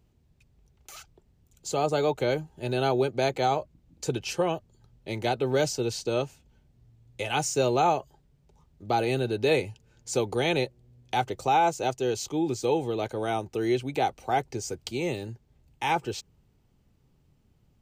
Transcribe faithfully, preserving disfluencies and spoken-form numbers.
So I was like, okay. And then I went back out to the trunk and got the rest of the stuff. And I sell out by the end of the day. So granted, after class, after school is over, like around three-ish, we got practice again after.